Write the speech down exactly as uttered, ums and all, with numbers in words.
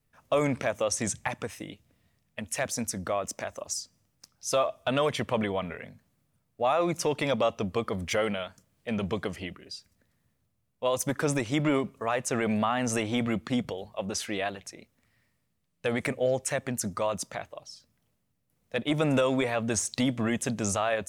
own pathos is apathy and taps into God's pathos. So I know what you're probably wondering. Why are we talking about the book of Jonah in the book of Hebrews? Well, it's because the Hebrew writer reminds the Hebrew people of this reality, that we can all tap into God's pathos. That even though we have this deep-rooted desire